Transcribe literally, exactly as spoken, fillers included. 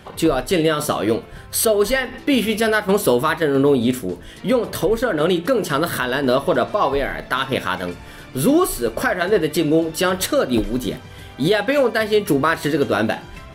就要尽量少用。首先必须将他从首发阵容中移除，用投射能力更强的汉兰德或者鲍威尔搭配哈登，如此快船队的进攻将彻底无解，也不用担心主巴持这个短板。